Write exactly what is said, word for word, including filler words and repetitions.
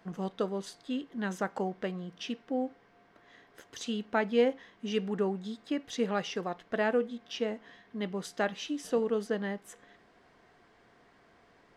v hotovosti na zakoupení čipu, v případě, že budou dítě přihlašovat prarodiče nebo starší sourozenec